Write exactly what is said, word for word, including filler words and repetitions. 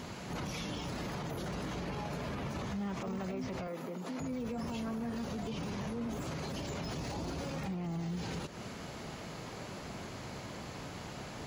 Napamalagay sa garden. Binigyan ko nga na nakibigyan. Ayan.